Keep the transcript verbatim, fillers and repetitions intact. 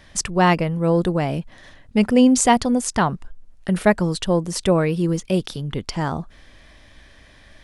The wagon rolled away. McLean sat on the stump, and Freckles told the story he was aching to tell.